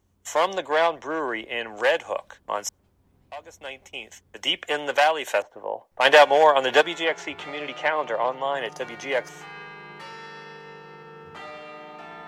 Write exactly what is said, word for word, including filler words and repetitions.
From the Ground Brewery in Red Hook on August nineteenth, the Deep in the Valley Festival. Find out more on the W G X C community calendar online at W G X.